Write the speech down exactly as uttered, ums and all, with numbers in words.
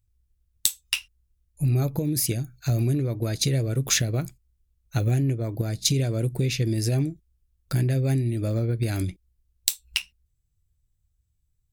Omwaka omusya abamwe nibagwakira barikushaba, abandi nibagwakira barikweshemezamu kandi abandi nibaba babyami.